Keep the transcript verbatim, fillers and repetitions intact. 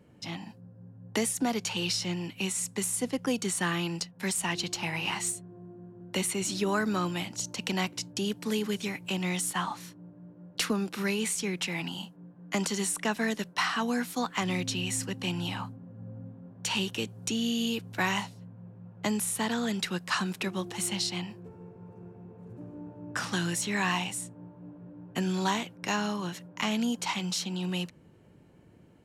This meditation is specifically designed for Sagittarius. This is your moment to connect deeply with your inner self, to embrace your journey, and to discover the powerful energies within you. Take a deep breath and settle into a comfortable position. Close your eyes and let go of any tension you may